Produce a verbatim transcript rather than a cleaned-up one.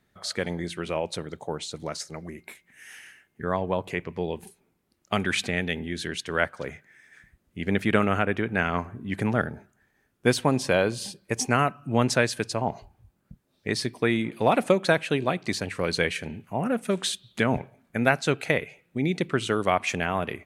getting these results over the course of less than a week. You're all well capable of understanding users directly. Even if you don't know how to do it now, you can learn. This one says it's not one size fits all. Basically, a lot of folks actually like decentralization. A lot of folks don't, and that's okay. We need to preserve optionality.